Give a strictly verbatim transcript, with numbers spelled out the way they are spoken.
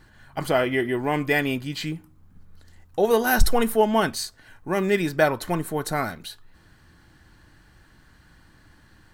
I'm sorry, your, your Rum, Danny, and Geechee. Over the last twenty-four months, Rum Nitty has battled twenty-four times.